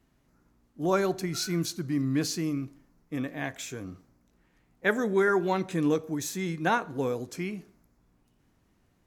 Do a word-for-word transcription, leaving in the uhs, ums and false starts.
Loyalty seems to be missing in action. Everywhere one can look, we see not loyalty,